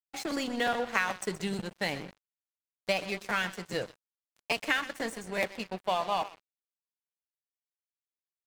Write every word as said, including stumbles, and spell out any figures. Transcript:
actually know how to do the thing that you're trying to do. And competence is where people fall off.